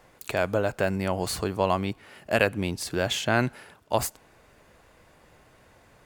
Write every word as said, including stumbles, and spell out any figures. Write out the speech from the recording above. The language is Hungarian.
kell beletenni ahhoz, hogy valami eredmény szülessen, azt